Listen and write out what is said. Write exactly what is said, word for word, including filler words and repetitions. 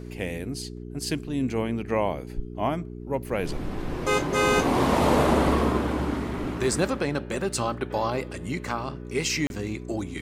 cans, and simply enjoying the drive. I'm Rob Fraser. There's never been a better time to buy a new car, S U V or ute.